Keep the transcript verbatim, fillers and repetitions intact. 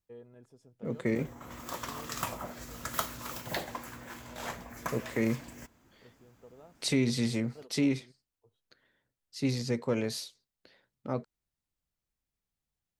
En el sesenta y Ok, ocho estuvo de presidente ok. el presidente Ordaz, Sí, sí, sí. pero tuvo Sí, sus hijos. sí, sí sé cuál es. Ok.